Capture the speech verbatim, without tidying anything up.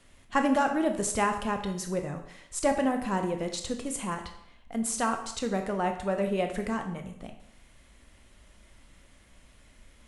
Having got rid of the staff captain's widow, Stepan Arkadyevitch took his hat and stopped to recollect whether he had forgotten anything.